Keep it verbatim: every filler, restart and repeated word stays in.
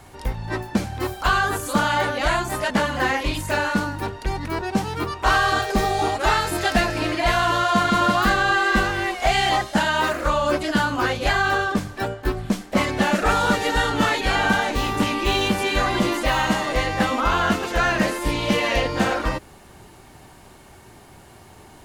От Славянска до Норильска, от Луганска до Кремля. Это родина моя, это родина моя, и делить ее нельзя. Это матушка Россия, это